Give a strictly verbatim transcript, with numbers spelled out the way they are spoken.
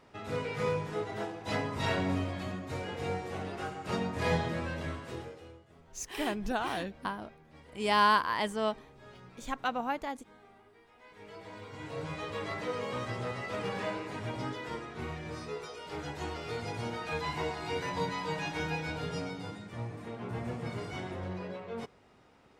Skandal. Ja, also ich habe aber heute, als ich